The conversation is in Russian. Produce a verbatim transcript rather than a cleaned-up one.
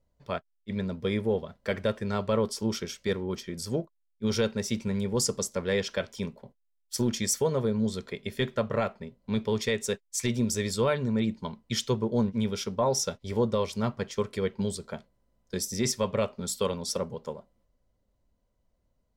именно боевого, когда ты наоборот слушаешь в первую очередь звук и уже относительно него сопоставляешь картинку. В случае с фоновой музыкой эффект обратный. Мы, получается, следим за визуальным ритмом, и чтобы он не вышибался, его должна подчеркивать музыка. То есть здесь в обратную сторону сработало.